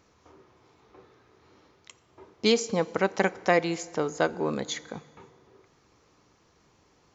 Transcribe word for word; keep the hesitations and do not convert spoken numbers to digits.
песня про трактористов за гоночка